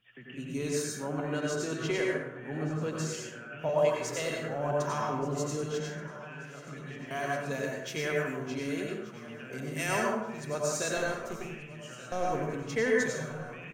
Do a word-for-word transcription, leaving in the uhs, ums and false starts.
He gives Roman another steel chair. Roman puts Paul Heyman's head on top of one steel chair. He grabs that chair from Jay, and now he's about to set up uh, with a chair to